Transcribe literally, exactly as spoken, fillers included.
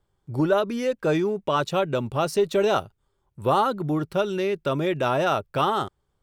ગુલાબીએ કહ્યું પાછા ડંફાસે ચડ્યા? વાઘ બુડથલને તમે ડાહ્યા, કાં?